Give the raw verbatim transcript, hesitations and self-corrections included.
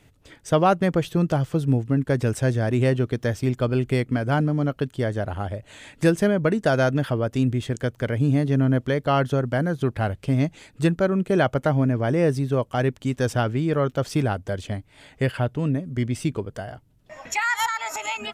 सवात में पश्तून तहफ़्फ़ुज़ मूवमेंट का जलसा जारी है, जो कि तहसील कबल के एक मैदान में मुनक़्क़िद किया जा रहा है। जलसे में बड़ी तादाद में ख़वातीन भी शिरकत कर रही हैं, जिन्होंने प्ले कार्ड्स और बैनर्स उठा रखे हैं, जिन पर उनके लापता होने वाले अजीज़ व अक़ारिब की तस्वीर और तफसीलात दर्ज हैं। एक खातून ने बी बी सी को बताया,